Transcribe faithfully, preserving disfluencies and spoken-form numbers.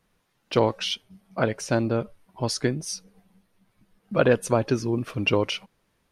George Alexander Hoskins war der zweite Sohn von George